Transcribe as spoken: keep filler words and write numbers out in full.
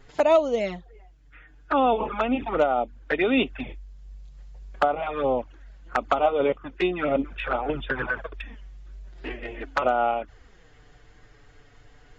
fraude. No, una maniobra periodística. Parado, ha parado el escrutinio a las once de la noche eh, para